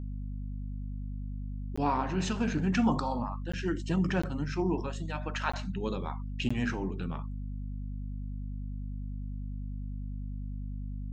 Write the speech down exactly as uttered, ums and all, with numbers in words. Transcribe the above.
哇，这个消费水平这么高吗？但是柬埔寨可能收入和新加坡差挺多的吧，平均收入对吗？